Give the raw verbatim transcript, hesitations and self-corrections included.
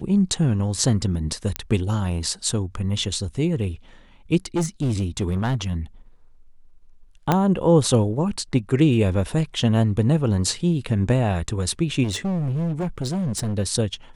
internal sentiment that belies so pernicious a theory, it is easy to imagine. And also what degree of affection and benevolence he can bear to a species whom he represents under such